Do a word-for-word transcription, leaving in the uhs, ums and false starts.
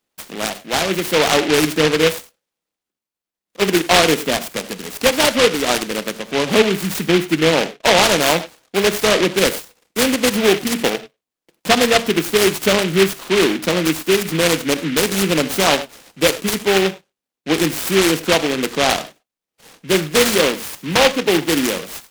left. Why is it so outraged over this? Over the artist aspect of this. Because I've heard the argument of it before. How is he supposed to know? Oh, I don't know. Well, let's start with this. Individual people coming up to the stage telling his crew, telling his stage management, and maybe even himself, that people were in serious trouble in the crowd. The videos, multiple videos,